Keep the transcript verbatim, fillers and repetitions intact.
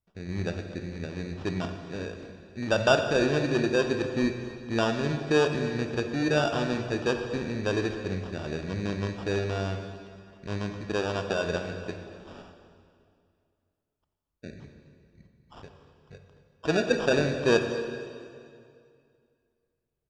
La barca è una di quelle cose per cui la mente in letteratura ama in processi in valore esponenziale, non, non c'è una... non, non si trova una paragrafo. Come eccellente